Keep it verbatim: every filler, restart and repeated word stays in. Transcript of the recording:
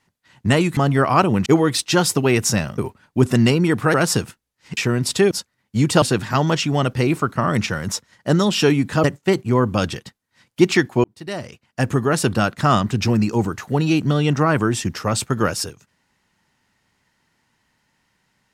Now you can on your auto insurance. It works just the way it sounds. With the Name Your Progressive insurance too. You tell Progressive how much you want to pay for car insurance, and they'll show you coverage that fit your budget. Get your quote today at Progressive dot com to join the over twenty-eight million drivers who trust Progressive.